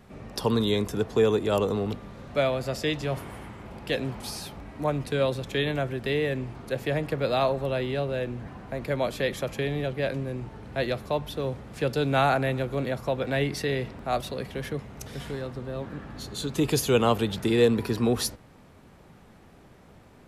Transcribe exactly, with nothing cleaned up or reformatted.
turning you into the player that you are at the moment? Well, as I said, you're getting one, two hours of training every day, and if you think about that over a year, then think how much extra training you're getting in, at your club. So if you're doing that and then you're going to your club at night, say, absolutely crucial, crucial your development. So, so take us through an average day then, because most